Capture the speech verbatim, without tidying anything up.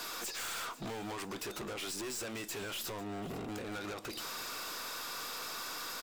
Мы, может быть, это даже здесь заметили, что он иногда такие